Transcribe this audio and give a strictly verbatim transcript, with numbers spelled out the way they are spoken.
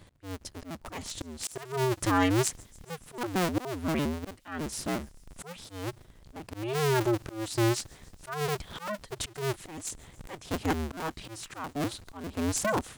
beat the question several times before the Wolverine would answer, for he, like many other persons, found it hard to confess that he had brought his troubles on himself.